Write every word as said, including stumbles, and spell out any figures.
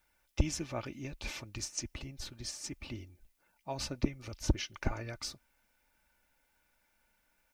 Diese variiert von Disziplin zu Disziplin, außerdem wird zwischen Kajaks